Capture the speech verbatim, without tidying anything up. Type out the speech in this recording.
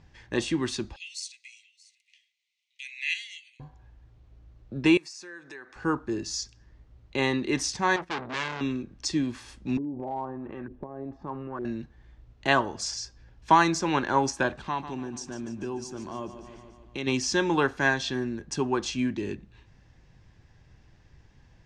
that you were supposed to be. But now, they've served their purpose, and it's time for them to f- move on and find someone else. Find someone else that compliments them and builds them up in a similar fashion to what you did.